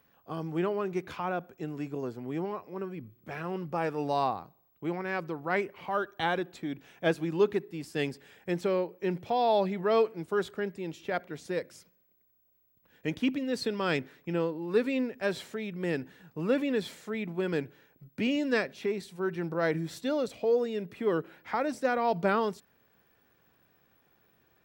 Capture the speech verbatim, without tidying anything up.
Um, we don't want to get caught up in legalism. We want, want to be bound by the law. We want to have the right heart attitude as we look at these things. And so in Paul, he wrote in First Corinthians chapter six, and keeping this in mind, you know, living as freed men, living as freed women, being that chaste virgin bride who still is holy and pure, how does that all balance?